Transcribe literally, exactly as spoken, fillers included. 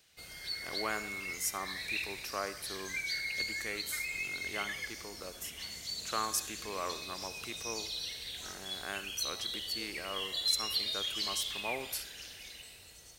when some people try to educate uh, young people that trans people are normal people uh, and L G B T are something that we must promote.